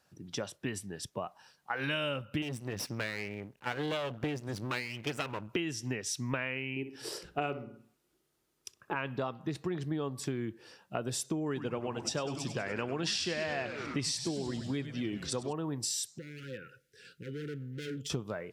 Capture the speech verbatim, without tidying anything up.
just business, but I love business, man. I love business, man, because I'm a businessman. Um, and um, this brings me on to uh, the story that I want to tell today. And I want to share this story with you because I want to inspire. I want to motivate.